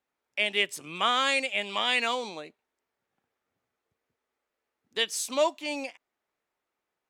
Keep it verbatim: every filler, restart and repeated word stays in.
and it's mine and mine only, that smoking